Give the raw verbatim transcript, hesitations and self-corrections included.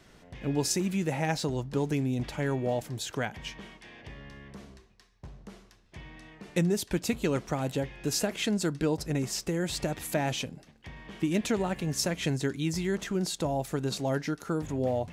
and will save you the hassle of building the entire wall from scratch. In this particular project, the sections are built in a stair-step fashion. The interlocking sections are easier to install for this larger curved wall